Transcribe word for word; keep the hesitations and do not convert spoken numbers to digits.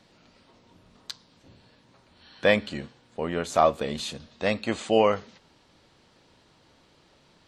Thank you for your salvation. Thank you for